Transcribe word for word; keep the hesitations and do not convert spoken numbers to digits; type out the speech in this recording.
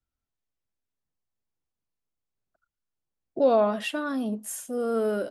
我上一次